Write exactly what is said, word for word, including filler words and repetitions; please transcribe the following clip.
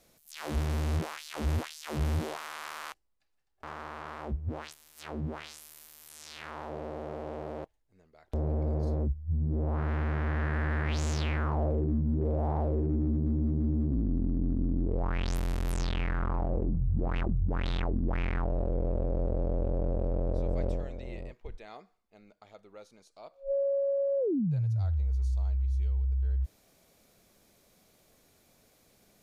And then back to the bass. So if I turn the input down and I have the resonance up, then it's acting as a sine V C O with a very